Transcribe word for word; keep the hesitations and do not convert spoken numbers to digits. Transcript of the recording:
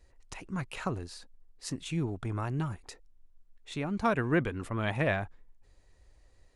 Take my colours, since you will be my knight." She untied a ribbon from her hair